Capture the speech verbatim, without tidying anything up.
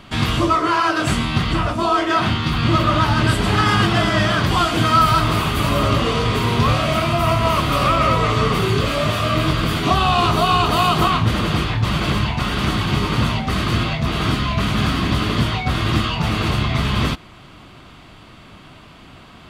Morales, California, Morales, California. Ha ha ha ha.